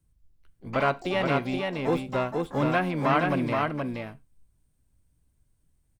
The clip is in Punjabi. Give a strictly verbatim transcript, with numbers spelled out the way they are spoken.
ਬਰਾਤੀਆਂ ਨੇ ਵੀ ਉਸ ਦਾ ਓਨਾ ਹੀ ਮਾਣ ਮੰਨਿਆ।